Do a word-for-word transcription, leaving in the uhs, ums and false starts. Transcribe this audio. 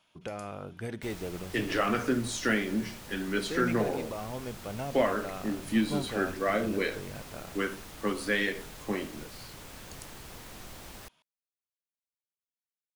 In Jonathan Strange and Mister Norrell, Clark infuses her dry wit with prosaic quaintness.